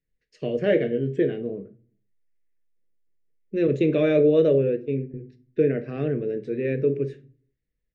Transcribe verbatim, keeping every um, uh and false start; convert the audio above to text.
炒菜感觉是最难弄的，那种进高压锅的或者进炖点汤什么的，直接都不成。